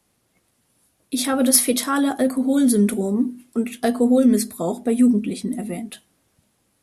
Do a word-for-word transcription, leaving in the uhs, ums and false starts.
Ich habe das fetale Alkoholsyndrom und Alkoholmissbrauch bei Jugendlichen erwähnt.